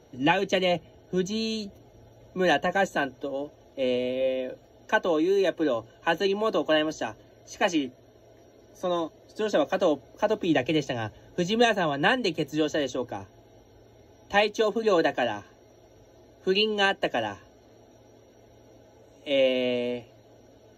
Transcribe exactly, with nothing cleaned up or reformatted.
ラウチャで藤村隆さんと、えー、加藤優也プロ、初リモートを行いました。しかし、その出場者は加藤、加藤 P だけでしたが、藤村さんはなんで欠場したでしょうか。体調不良だから、不倫があったから、え